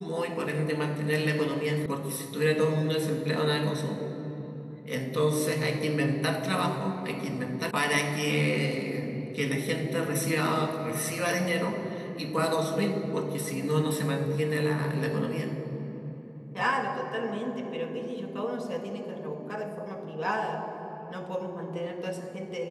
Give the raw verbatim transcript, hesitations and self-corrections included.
Muy importante mantener la economía, porque si estuviera todo el mundo desempleado, nada de consumo. Entonces hay que inventar trabajo, hay que inventar para que, que la gente reciba, reciba dinero y pueda consumir, porque si no, no se mantiene la, la economía. Claro, totalmente, pero qué sé yo, cada uno se la tiene que rebuscar de forma privada. No podemos mantener toda esa gente